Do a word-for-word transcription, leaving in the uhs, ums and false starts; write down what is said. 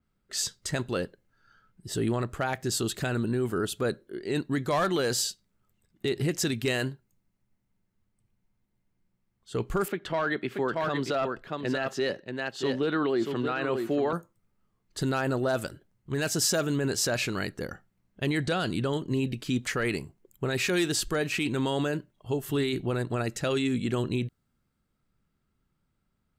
template. So you want to practice those kind of maneuvers. But in, regardless, it hits it again. So perfect target before, perfect target it, comes before it comes up, and up, that's it. And that's so it. literally so from nine oh four to nine eleven. I mean, that's a seven-minute session right there. And you're done. You don't need to keep trading. When I show you the spreadsheet in a moment, hopefully when I, when I tell you you don't need